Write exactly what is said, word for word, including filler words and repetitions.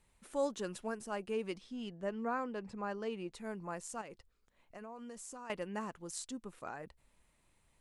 Fulgence, whence I gave it heed, then round unto my lady turned my sight, and on this side and that was stupefied.